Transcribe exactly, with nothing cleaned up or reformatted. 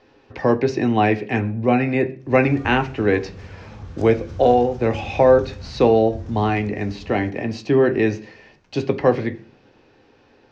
purpose in life and running it, running after it with all their heart, soul, mind, and strength. And Stuart is just the perfect